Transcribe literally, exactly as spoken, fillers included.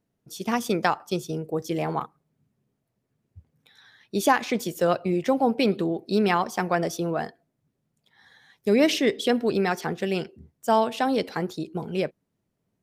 其他信道进行国际联网。以下是几则与中共病毒疫苗相关的新闻。纽约市宣布疫苗强制令，遭商业团体猛烈